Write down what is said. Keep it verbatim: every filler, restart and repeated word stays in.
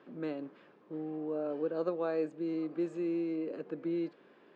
men who uh, would otherwise be busy at the beach